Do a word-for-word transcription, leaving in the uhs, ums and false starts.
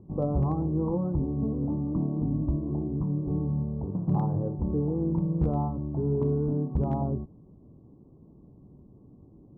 on your knees. I have sinned after God's